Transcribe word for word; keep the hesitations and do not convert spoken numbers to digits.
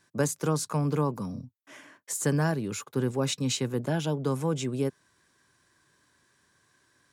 beztroską drogą. Scenariusz, który właśnie się wydarzał, dowodził je